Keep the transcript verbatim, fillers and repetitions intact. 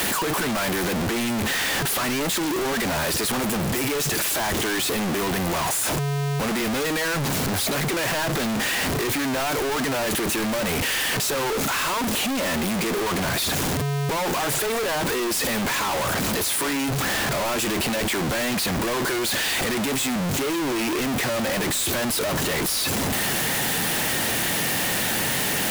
quick reminder that being financially organized is one of the biggest factors in building wealth. Want to be a millionaire? It's not going to happen if you're not organized with your money. So how can you get organized? Well, our favorite app is Empower. It's free, allows you to connect your banks and brokers, and it gives you daily income and expense updates.